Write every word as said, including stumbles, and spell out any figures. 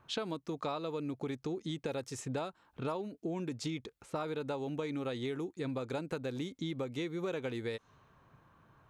ದೇಶ ಮತ್ತು ಕಾಲವನ್ನು ಕುರಿತು ಈತ ರಚಿಸಿದ ರೌಮ್ ಊಂಡ್ ಜೀಟ್ ಸಾವಿರದ ಒಂಬೈನೂರ ಏಳು ಎಂಬ ಗ್ರಂಥದಲ್ಲಿ ಈ ಬಗ್ಗೆ ವಿವರಗಳಿವೆ.